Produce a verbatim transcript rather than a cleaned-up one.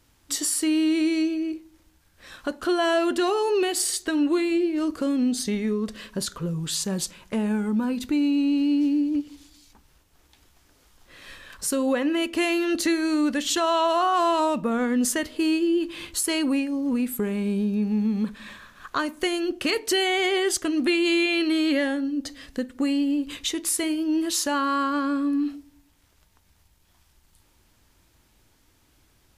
to see. A cloud o' mist and wheel concealed, as close as air might be. So when they came to the shaw burn, said he, say will we frame? I think it is convenient that we should sing a psalm.